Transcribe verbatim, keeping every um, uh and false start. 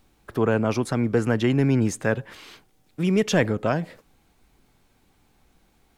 które narzuca mi beznadziejny minister. W imię czego, tak?